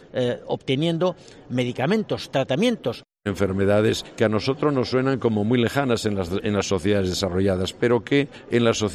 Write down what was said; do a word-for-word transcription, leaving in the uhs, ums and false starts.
eh, obteniendo medicamentos, tratamientos. Enfermedades que a nosotros nos suenan como muy lejanas en las, en las sociedades desarrolladas, pero que en las sociedades